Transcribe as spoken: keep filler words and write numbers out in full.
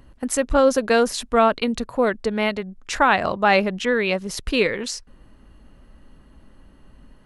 And suppose a ghost brought into court demanded trial by a jury of his peers.